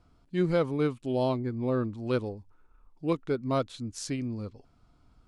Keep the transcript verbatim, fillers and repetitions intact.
You have lived long and learned little, looked at much and seen little.